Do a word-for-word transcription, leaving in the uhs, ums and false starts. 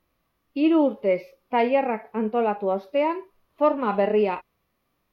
Hiru urtez tailerrak antolatu ostean, forma berria